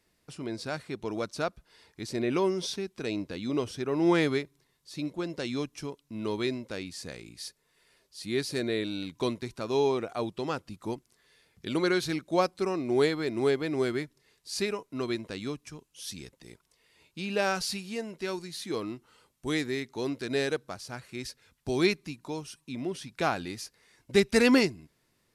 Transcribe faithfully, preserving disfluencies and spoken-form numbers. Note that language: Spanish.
Su mensaje por WhatsApp es en el once, treinta y uno cero nueve, cincuenta y ocho noventa y seis. Si es en el contestador automático, el número es el cuatro nueve nueve nueve, cero nueve ocho siete. Y la siguiente audición puede contener pasajes poéticos y musicales de tremendo